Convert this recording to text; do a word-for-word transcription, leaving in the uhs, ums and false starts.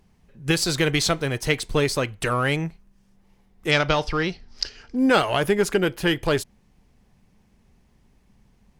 this is going to be something that takes place like during Annabelle three? No, I think it's going to take place